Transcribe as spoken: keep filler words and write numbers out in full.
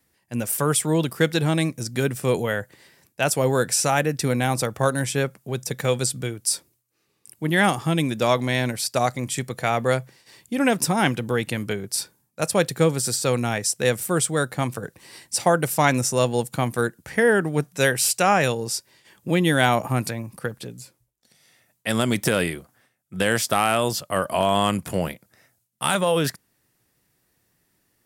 And the first rule to cryptid hunting is good footwear. That's why we're excited to announce our partnership with Tecovas Boots. When you're out hunting the Dogman or stalking Chupacabra, you don't have time to break in boots. That's why Tecovas is so nice. They have first wear comfort. It's hard to find this level of comfort paired with their styles when you're out hunting cryptids. And let me tell you, their styles are on point. I've always